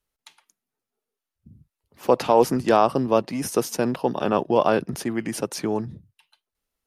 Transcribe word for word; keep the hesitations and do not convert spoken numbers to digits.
Vor tausend Jahren war dies das Zentrum einer uralten Zivilisation.